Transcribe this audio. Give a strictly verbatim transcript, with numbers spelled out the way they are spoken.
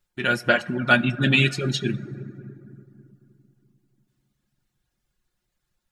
Biraz belki buradan izlemeye çalışırım.